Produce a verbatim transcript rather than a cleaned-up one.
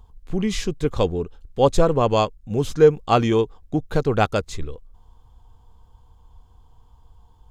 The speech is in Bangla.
পুলিশ সূত্রে খবর, পচার বাবা মুসলেম আলীও কুখ্যাত ডাকাত ছিল